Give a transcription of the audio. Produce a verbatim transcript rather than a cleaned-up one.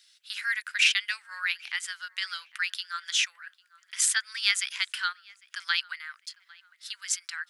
He heard a crescendo roaring as of a billow breaking on the shore. As suddenly as it had come, the light went out. He was in darkness.